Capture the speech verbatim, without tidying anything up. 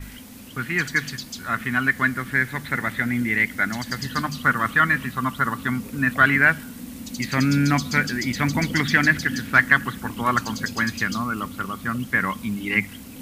Pues sí, es que al final de cuentas es observación indirecta, ¿no? O sea, sí son observaciones y son observaciones válidas y son y son conclusiones que se saca pues por toda la consecuencia, ¿no? De la observación, pero indirecta.